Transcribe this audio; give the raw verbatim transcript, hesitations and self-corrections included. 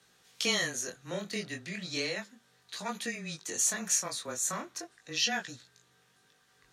quinze montée de Bullières, trente-huit cinq cent soixante Jarry.